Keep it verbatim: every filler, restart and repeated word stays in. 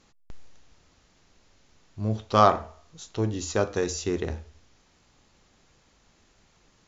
мухтар сто десятая серия